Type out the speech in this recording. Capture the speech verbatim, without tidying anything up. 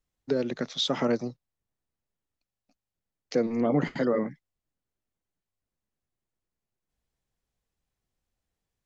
ده اللي كانت في الصحراء دي. كان معمول حلو قوي.